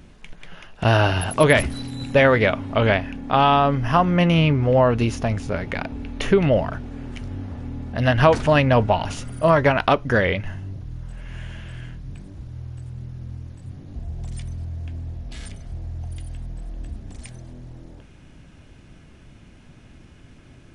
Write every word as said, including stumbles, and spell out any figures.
Uh, okay, there we go. Okay, um, how many more of these things do I got? Two more. And then hopefully no boss. Oh, I got an upgrade.